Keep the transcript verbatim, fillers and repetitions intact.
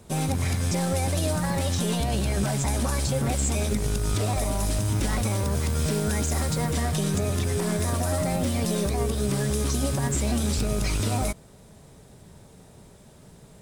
Don't really wanna hear your voice, I want you listen. Get up, right now, you are such a fucking dick. I don't wanna hear you anymore, you keep on saying shit. Get up.